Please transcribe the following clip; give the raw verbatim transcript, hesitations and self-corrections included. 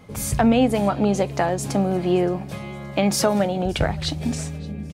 It's amazing what music does to move you in so many new directions.